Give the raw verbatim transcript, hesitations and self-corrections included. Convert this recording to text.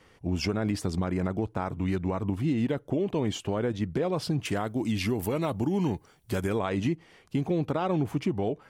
Os jornalistas Mariana Gotardo e Eduardo Vieira contam a história de Bela Santiago e Giovanna Bruno, de Adelaide, que encontraram no futebol